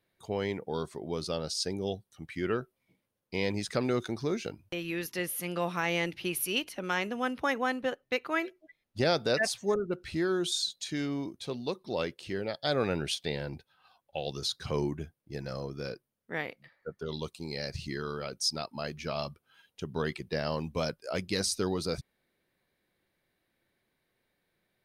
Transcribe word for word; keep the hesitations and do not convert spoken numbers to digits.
coin or if it was on a single computer. And he's come to a conclusion. They used a single high-end P C to mine the one point one Bitcoin? Yeah, that's, that's what it appears to to look like here. Now, I don't understand all this code, you know, that, right. that they're looking at here. It's not my job to break it down, but I guess there was a